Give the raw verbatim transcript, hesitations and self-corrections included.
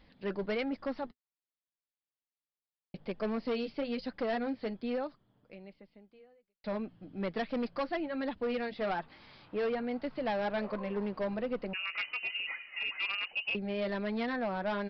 recuperé mis cosas, este, como se dice, y ellos quedaron sentidos en ese sentido de que yo me traje mis cosas y no me las pudieron llevar. Y obviamente se la agarran con el único hombre que tengo. Y media de la mañana lo agarraban